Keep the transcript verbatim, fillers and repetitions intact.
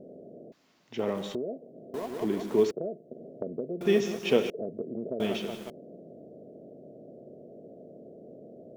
Jalan-Sua, Police Coast Guard, and Methodist Church of the Incarnation.